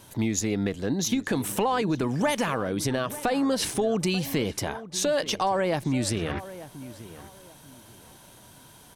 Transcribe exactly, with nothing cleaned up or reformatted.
Museum Midlands, you can fly with the red arrows in our famous four D theatre. Search R A F Museum.